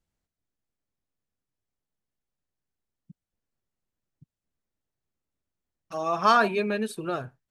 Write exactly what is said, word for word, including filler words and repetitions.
आ, हाँ, ये मैंने सुना है।